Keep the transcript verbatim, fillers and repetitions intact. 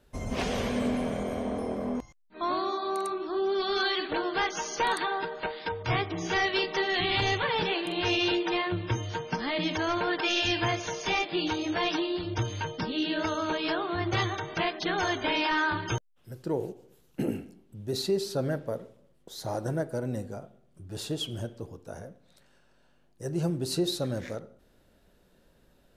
मित्रों, विशेष समय पर साधना करने का विशेष महत्व होता है। यदि हम विशेष समय पर